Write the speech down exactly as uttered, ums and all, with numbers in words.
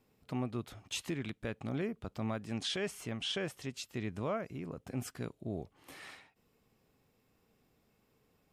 Потом идут четыре или пять нулей, потом один шесть, семь шесть, три четыре два и латинское У.